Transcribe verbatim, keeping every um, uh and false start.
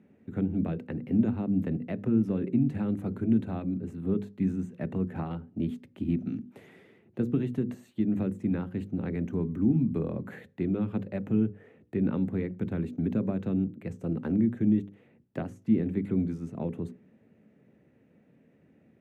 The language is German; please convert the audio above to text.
Wir könnten bald ein Ende haben, denn Apple soll intern verkündet haben, es wird dieses Apple Car nicht geben. Das berichtet jedenfalls die Nachrichtenagentur Bloomberg. Demnach hat Apple den am Projekt beteiligten Mitarbeitern gestern angekündigt, dass die Entwicklung dieses Autos